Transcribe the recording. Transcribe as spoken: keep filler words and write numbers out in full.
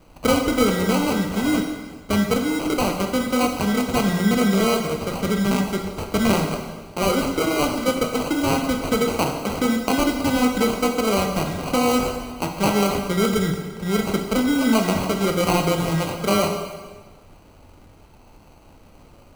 Proto byl mnohem dřív ten první se dal patentovat Angličan Henry Miller v roce sedmnáct set čtrnáct, ale už to bylo v roce osmnáct set šedesát osm Američané Christopher Latham Charles a Carlos Colibri, tvůrci prvního na světě vyráběného stroje.